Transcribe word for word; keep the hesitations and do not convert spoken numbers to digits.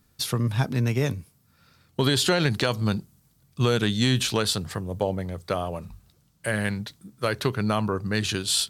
from happening again? Well, the Australian government learned a huge lesson from the bombing of Darwin, and they took a number of measures